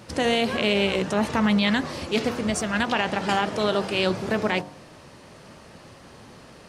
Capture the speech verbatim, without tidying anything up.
Ustedes eh, toda esta mañana y este fin de semana para trasladar todo lo que ocurre por aquí.